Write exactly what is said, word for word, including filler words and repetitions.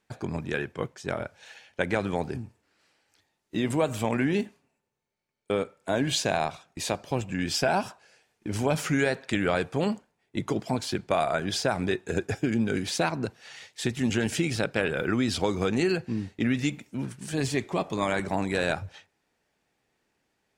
comme on dit à l'époque, c'est la guerre de Vendée. Il voit devant lui euh, un hussard. Il s'approche du hussard, il voit Fluette qui lui répond. Il comprend que ce n'est pas un hussard, mais euh, une hussarde. C'est une jeune fille qui s'appelle Louise Rogrenil. Mm. Il lui dit « Vous faisiez quoi pendant la Grande Guerre ?»